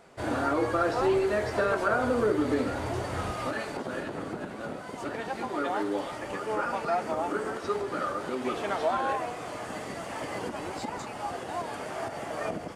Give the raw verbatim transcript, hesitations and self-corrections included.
I hope I see you next time around the river beach. Thanks, man. And uh, thank you, everyone, for traveling the rivers of America with us.